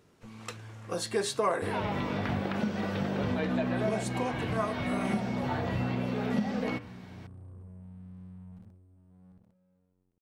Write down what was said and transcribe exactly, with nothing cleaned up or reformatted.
Let's get started. Let's talk about uh,